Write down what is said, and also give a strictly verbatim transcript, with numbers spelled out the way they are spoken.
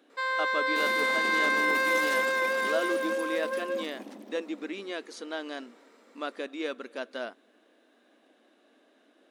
Apabila Tuhannya memujinya, lalu dimuliakannya dan diberinya kesenangan, maka dia berkata,